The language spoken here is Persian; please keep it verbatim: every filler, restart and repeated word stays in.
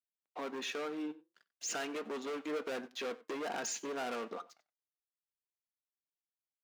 پادشاهی سنگ بزرگی را در جاده اصلی قرار داد.